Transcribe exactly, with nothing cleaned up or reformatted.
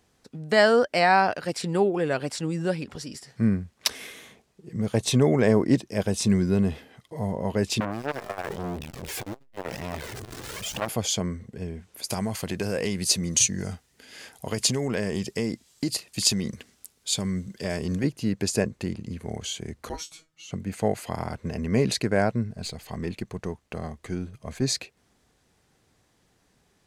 Hvad er retinol eller retinoider helt præcist? Hmm. Men retinol er jo et af retinoiderne, og, og retinoider er en familie af stoffer, som øh, stammer fra det, der hedder A-vitaminsyre. Og retinol er et A et vitamin, som er en vigtig bestanddel i vores øh, kost, som vi får fra den animalske verden, altså fra mælkeprodukter, kød og fisk.